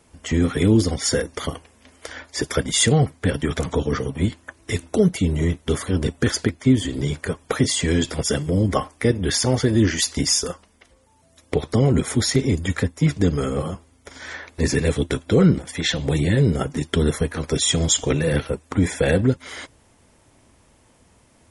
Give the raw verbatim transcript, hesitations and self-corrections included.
durée aux ancêtres. Cette tradition perdure encore aujourd'hui et continue d'offrir des perspectives uniques, précieuses dans un monde en quête de sens et de justice. Pourtant, le fossé éducatif demeure. Les élèves autochtones affichent en moyenne des taux de fréquentation scolaire plus faibles